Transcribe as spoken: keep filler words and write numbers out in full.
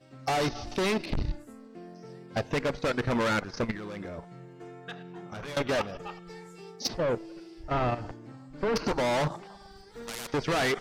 I think, I think I'm starting to come around to some of your lingo. I think I'm getting it. So, uh, first of all, I got this right.